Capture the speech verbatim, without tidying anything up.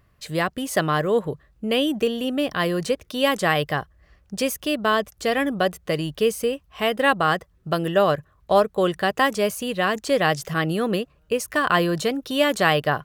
व्यापी समारोह नई दिल्ली में आयोजित किया जाएगा, जिसके बाद चरणबद्ध तरीके से हैदराबाद, बंगलौर और कोलकाता जैसी राज्य राजधानियों में इसका आयोजन किया जाएगा।